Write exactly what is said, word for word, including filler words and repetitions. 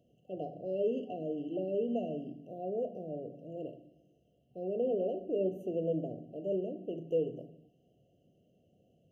കണ്ടോ, ആയി ആയി, ലായി ലായി, ആവ് ആവ്, അങ്ങനെ അങ്ങനെയുള്ള വേർഡ്സുകളുണ്ടാവും. അതെല്ലാം എടുത്തെഴുതാം.